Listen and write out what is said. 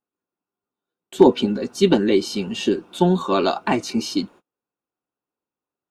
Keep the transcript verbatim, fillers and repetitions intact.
作品的基本类型是综合了爱情戏剧、